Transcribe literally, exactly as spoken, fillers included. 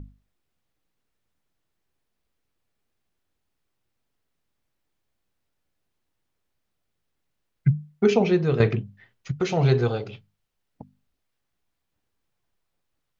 Tu peux changer de règle. Tu peux changer de règle.